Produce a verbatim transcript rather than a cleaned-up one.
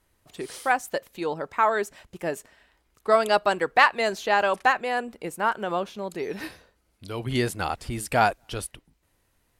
to express that fuel her powers, because growing up under Batman's shadow, Batman is not an emotional dude. No, he is not. He's got just